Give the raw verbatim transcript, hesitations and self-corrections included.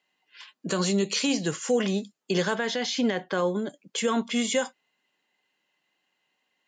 Dans une crise de folie, il ravagea Chinatown, tuant plusieurs